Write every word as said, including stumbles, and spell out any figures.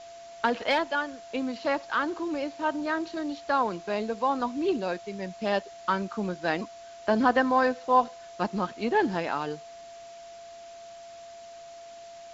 Als er dann im Geschäft angekommen ist, hatten ja ein schönes Staunen, weil da waren noch nie Leute, die mit dem Pferd angekommen sind. Dann hat er mal gefragt, was macht ihr denn hier all?